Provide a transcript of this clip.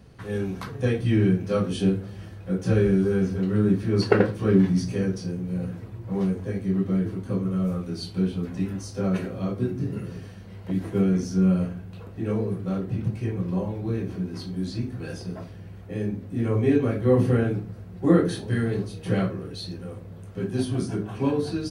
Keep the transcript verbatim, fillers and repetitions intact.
And thank you, Dankeschön. I tell you, it really feels good to play with these cats, and uh, I want to thank everybody for coming out on this special Dienstagabend, because uh, you know, a lot of people came a long way for this music message. And you know, me and my girlfriend, we're experienced travelers, you know, but this was the closest